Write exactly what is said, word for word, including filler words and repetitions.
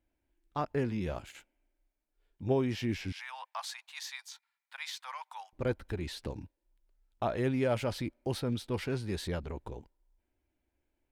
a Eliáš. Mojžiš žil asi tisíctristo rokov pred Kristom a Eliáš asi osemstošesťdesiat rokov.